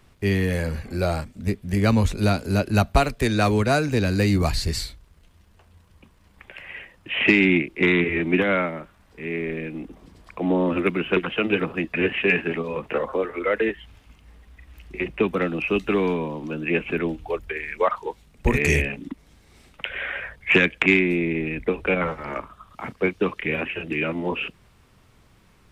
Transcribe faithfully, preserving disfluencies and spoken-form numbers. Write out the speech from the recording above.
eh, la, de, digamos, la, la, la parte laboral de la ley Bases. Sí, eh, mira, eh, como en representación de los intereses de los trabajadores rurales, esto para nosotros vendría a ser un golpe bajo. ¿Por qué? Eh, ya que toca aspectos que hacen, digamos,